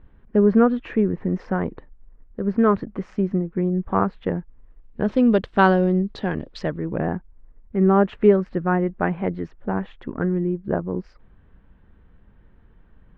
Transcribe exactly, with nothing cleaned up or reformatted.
There was not a tree within sight. There was not at this season a green pasture. Nothing but fallow and turnips everywhere, in large fields divided by hedges plashed to unrelieved levels.